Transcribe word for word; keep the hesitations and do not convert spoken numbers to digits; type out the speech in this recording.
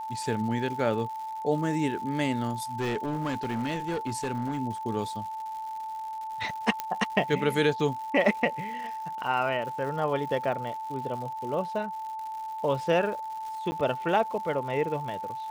y ser muy delgado, o medir menos de un metro y medio y ser muy musculoso? ¿Qué prefieres tú? A ver, ser una bolita de carne ultra musculosa o ser súper flaco pero medir dos metros.